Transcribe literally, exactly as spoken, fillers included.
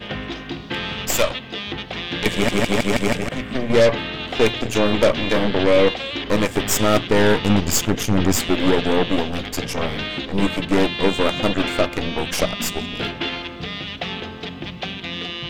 So, if you have yet, click the join button down below, and if it's not there, in the description of this video, there will be a link to join, and you could get over a hundred fucking workshops with me.